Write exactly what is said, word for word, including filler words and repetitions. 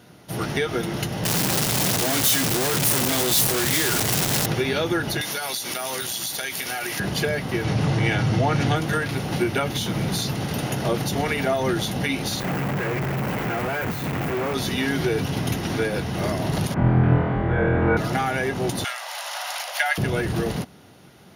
forgiven once you've worked for Millis for a year. The other two thousand dollars is taken out of your check in, in one hundred deductions of twenty dollars a piece. Okay, now that's for those of you that, that, uh, that are not able to calculate real